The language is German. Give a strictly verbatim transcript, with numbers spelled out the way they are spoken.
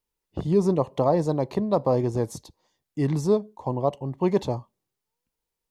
Hier sind auch drei seiner Kinder beigesetzt: Ilse, Konrad und Brigitta.